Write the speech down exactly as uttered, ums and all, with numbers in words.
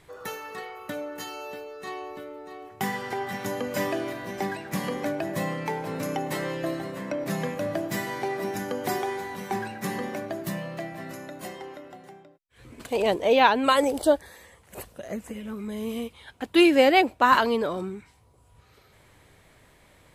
Ayan, ayan, maning so, ay, pero may, ato'y vereng pa ang inoom.